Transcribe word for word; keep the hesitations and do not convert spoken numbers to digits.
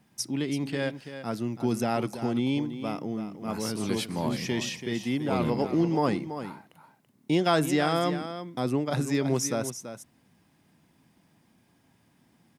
مسئول این که از اون گذر کنیم و اون مباحث رو پوشش بدیم در واقع اون ماییم. این قضیه هم از اون قضیه مستثنا.